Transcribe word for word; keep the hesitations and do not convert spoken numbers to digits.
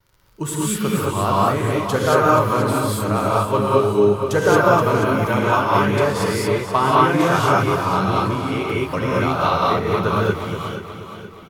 اس کی فتوحات میں جٹا ورن سنرا کو جٹا ورن ریا آنے سے پانیا شاہی خاندان کی ایک بڑی مدد کی۔